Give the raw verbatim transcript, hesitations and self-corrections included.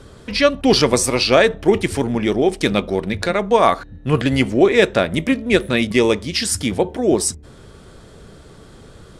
Азербайджан тоже возражает против формулировки «Нагорный Карабах», но для него это не предметно идеологический вопрос.